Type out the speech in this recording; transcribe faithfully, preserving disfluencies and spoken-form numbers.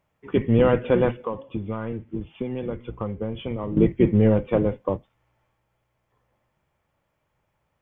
Liquid mirror telescope design is similar to conventional liquid mirror telescopes.